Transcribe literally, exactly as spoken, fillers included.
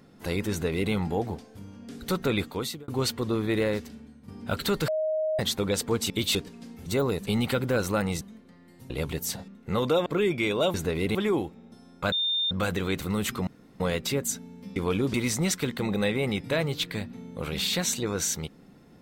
стоит и с доверием Богу. Кто-то легко себя Господу уверяет, а кто-то знает, что Господь ищет, делает и никогда зла не леблется. «Ну да, прыгай, лав с доверием, подбадривает внучку мой отец. Его любит. Через несколько мгновений Танечка уже счастливо смеется.